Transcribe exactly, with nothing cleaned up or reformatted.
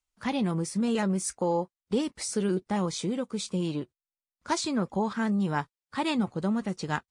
彼の娘や息子をレイプする歌を収録している。歌詞の後半には彼の子供たちが